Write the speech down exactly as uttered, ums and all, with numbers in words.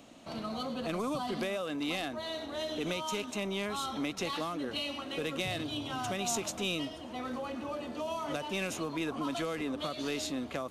And we will prevail in the end. It may take ten years, it may take longer, but again, in twenty sixteen, Latinos will be the majority in the population in California.